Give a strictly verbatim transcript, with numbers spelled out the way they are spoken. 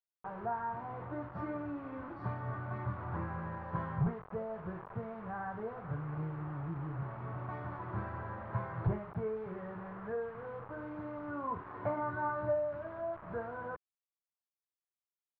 I like the change with everything I'd ever need. Can't get enough of you, and I love the